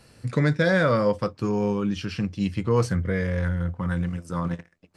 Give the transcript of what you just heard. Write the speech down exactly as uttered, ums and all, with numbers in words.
Come te ho fatto il liceo scientifico, sempre qua nelle mie zone